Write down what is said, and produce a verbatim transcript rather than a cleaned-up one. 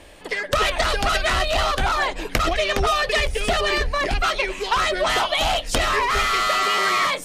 You're What the fuck are you about? Fucking apologize to him for fucking- I will eat your ass!